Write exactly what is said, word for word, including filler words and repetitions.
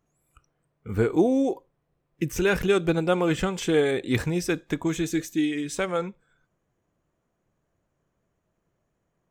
והוא הצליח להיות בן אדם הראשון שיכניס את טקושי שישים ושבע